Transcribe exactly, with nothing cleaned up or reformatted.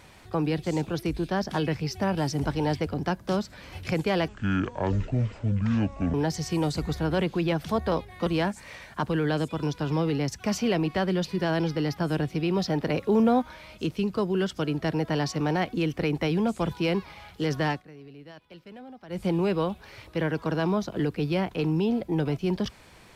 convierten en prostitutas al registrarlas en páginas de contactos, gente a la que han confundido con un asesino secuestrador y cuya foto Coria ha pululado por nuestros móviles. Casi la mitad de los ciudadanos del Estado recibimos entre uno y cinco bulos por Internet a la semana y el treinta y uno por ciento les da credibilidad. El fenómeno parece nuevo, pero recordamos lo que ya en mil novecientos